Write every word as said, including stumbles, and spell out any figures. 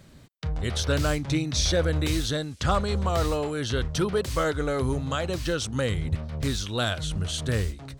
It's the nineteen seventies and Tommy Marlowe is a two-bit burglar who might have just made his last mistake.